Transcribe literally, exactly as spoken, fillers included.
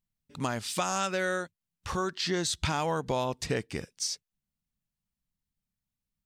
my father purchased Powerball tickets.